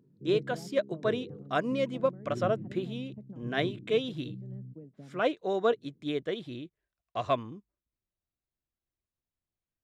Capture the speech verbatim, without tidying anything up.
एकस्य उपरि अन्यदिव प्रसरद्भिः नैकैः फ़्लैओवर् इत्येतैः अहं